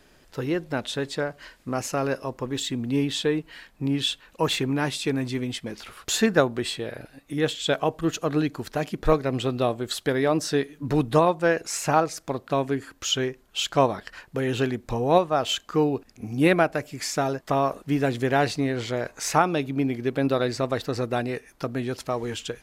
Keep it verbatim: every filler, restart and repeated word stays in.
to jedna trzecia ma salę o powierzchni mniejszej niż osiemnaście na dziewięć metrów. Przydałby się jeszcze oprócz Orlików taki program rządowy wspierający budowę sal sportowych przy szkołach, bo jeżeli połowa szkół nie ma takich sal, to widać wyraźnie, że same gminy, gdy będą realizować to zadanie, to będzie trwało jeszcze